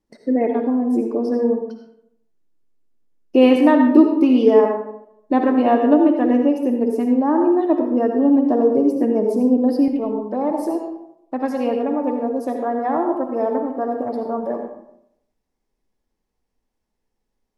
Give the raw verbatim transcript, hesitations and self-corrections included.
Leerla como en cinco segundos. ¿Qué es la ductividad? La propiedad de los metales de extenderse en láminas, la propiedad de los metales de extenderse en hilos sin romperse, la facilidad de los materiales de ser rayados, la propiedad de los metales de no ser romper.